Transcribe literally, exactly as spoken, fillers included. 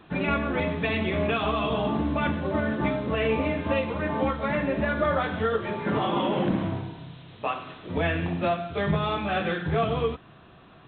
I'm a rich man, you know, but first you play his favorite sport when the temperature is low. But when the thermometer goes